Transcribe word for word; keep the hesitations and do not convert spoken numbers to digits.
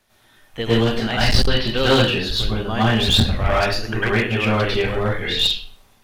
They lived in isolated villages where the miners comprised the great majority of workers.